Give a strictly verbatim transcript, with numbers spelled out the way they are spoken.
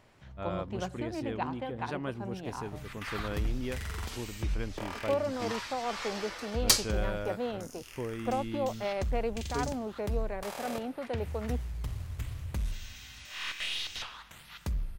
Uh, uma experiência única, jamais me vou esquecer do que aconteceu na Índia, por diferentes países. Foram risorse e investimenti, finanziamenti, foi, proprio eh, per evitare foi... un ulteriore arretramento delle condizioni.